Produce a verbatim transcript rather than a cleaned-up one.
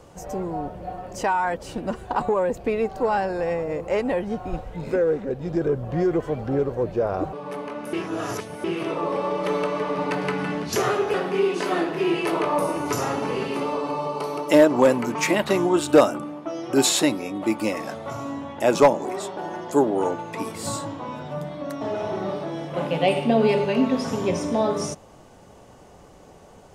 To charge our spiritual uh, energy. Very good. You did a beautiful, beautiful job. And when the chanting was done, the singing began, as always, for world peace. Okay, right now we are going to sing a small